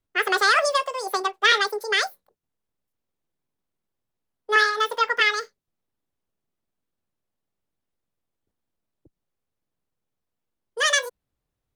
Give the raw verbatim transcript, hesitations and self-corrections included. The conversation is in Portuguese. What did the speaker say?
Nossa, mas já é horrível tudo isso. Ainda ah, vai sentir mais? Não é, não se preocupar, né? Não é nada.